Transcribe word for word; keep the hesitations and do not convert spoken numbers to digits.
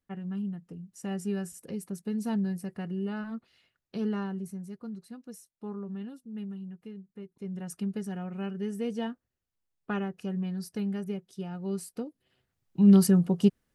Claro, imagínate. O sea, si vas, estás pensando en sacar la, eh, la licencia de conducción, pues por lo menos me imagino que pe- tendrás que empezar a ahorrar desde ya para que al menos tengas de aquí a agosto, no sé, un poquito.